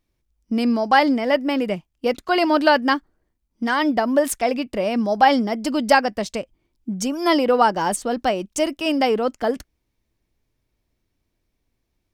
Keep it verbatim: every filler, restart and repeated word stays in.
ನಿಮ್ ಮೊಬೈಲ್ ನೆಲದ್ಮೇಲಿದೆ, ಎತ್ಕೊಳಿ ಮೊದ್ಲು ಅದ್ನ. ನಾನ್ ಡಂಬಲ್ಸ್ ಕೆಳಗಿಟ್ರೆ ಮೊಬೈಲ್ ನಜ್ಜುಗುಜ್ಜಾಗತ್ತಷ್ಟೇ. ಜಿಮ್‌ನಲ್ಲಿರೋವಾಗ ಸ್ವಲ್ಪ ಎಚ್ಚರ್ಕೆಯಿಂದ ಇರೋದ್ ಕಲ್ತ್.